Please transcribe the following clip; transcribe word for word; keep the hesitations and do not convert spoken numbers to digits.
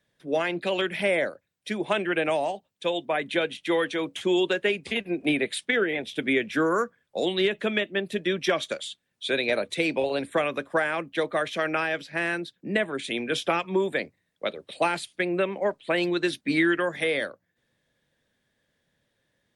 wine-colored hair, two hundred in all, told by Judge George O'Toole that they didn't need experience to be a juror, only a commitment to do justice. Sitting at a table in front of the crowd, Dzhokhar Tsarnaev's hands never seemed to stop moving, whether clasping them or playing with his beard or hair.